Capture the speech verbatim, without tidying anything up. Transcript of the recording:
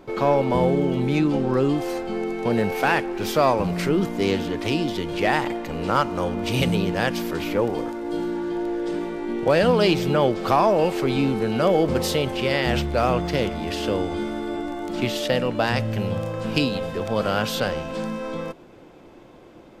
Call my old mule Ruth, when in fact the solemn truth is that he's a jack and not no Jenny, that's for sure. Well, there's no call for you to know, but since you asked, I'll tell you, so just settle back and heed to what I say.